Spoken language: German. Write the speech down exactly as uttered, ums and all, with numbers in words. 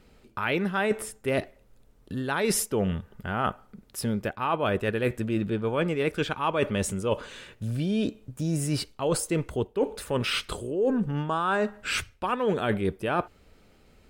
Einheit der Leistung, ja, der Arbeit, ja, der, wir, wir wollen ja die elektrische Arbeit messen, so, wie die sich aus dem Produkt von Strom mal Spannung ergibt, ja.